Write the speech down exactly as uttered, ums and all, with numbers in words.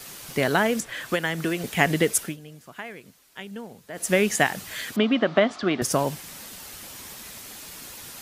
their lives when I'm doing candidate screening for hiring. I know, that's very sad. Maybe the best way to solve